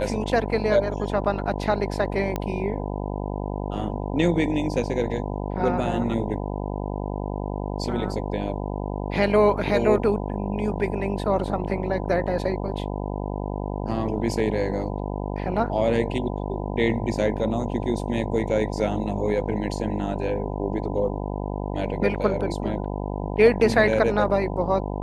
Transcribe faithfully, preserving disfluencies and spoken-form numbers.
Future के लिए अगर कुछ अपन अच्छा लिख सके कि न्यू बिगनिंग्स ऐसे करके good bye and new beginnings भी लिख सकते हैं आप। Hello hello to new beginnings और समथिंग लाइक दैट, ऐसा ही कुछ। हाँ वो भी सही रहेगा है ना। और है कि डेट डिसाइड करना हो, क्योंकि उसमें कोई का एग्जाम ना हो या फिर मिड सेम ना आ जाए, वो भी तो बहुत मैटर करता है। बिल्कुल बिल्कुल, डेट डिसाइड करना भाई बहुत